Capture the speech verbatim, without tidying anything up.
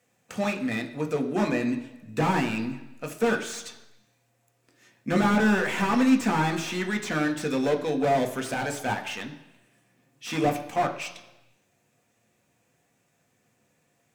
appointment with a woman dying of thirst. No matter how many times she returned to the local well for satisfaction, she left parched.